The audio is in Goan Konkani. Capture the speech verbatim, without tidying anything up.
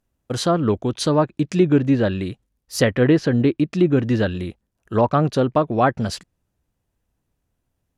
वर्सा लोकोत्सवाक इतली गर्दी जाल्ली, सॅटर्डे सण्डे इतली गर्दी जाल्ली, लोकांक चलपाक वाट नासली.